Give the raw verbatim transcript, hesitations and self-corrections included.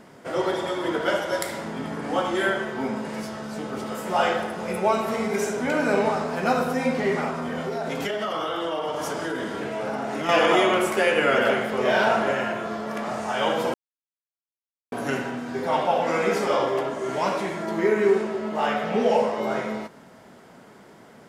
Nobody knew me the best then. In one year, boom, superstar. Like, in one thing disappeared and then one, another thing came out. Yeah. He came out, I don't know about disappearing. Yeah, yeah, he would stay there, I think, for yeah. long. Yeah. I hope so. Become popular in Israel. We want you to hear you like more. Like,